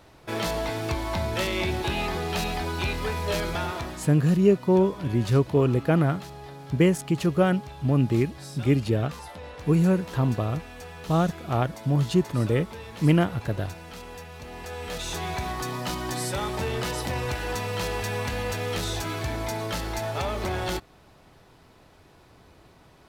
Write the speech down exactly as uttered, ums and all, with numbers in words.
ᱥᱟᱸᱜᱷᱟᱨᱤᱭᱟᱹ ᱠᱚ ᱨᱤᱡᱷᱟᱹᱣ ᱠᱚ ᱞᱮᱠᱟᱱᱟᱜ ᱵᱮᱥ ᱠᱤᱪᱷᱩᱜᱟᱱ ᱢᱚᱱᱫᱤᱨ, ᱜᱤᱨᱡᱟᱹ, ᱩᱭᱦᱟᱹᱨ ᱛᱷᱟᱢᱵᱟ, ᱯᱟᱨᱠ ᱟᱨ ᱢᱚᱥᱡᱤᱫ ᱱᱚᱰᱮ ᱢᱮᱱᱟᱜ ᱟᱠᱟᱫᱟ ᱾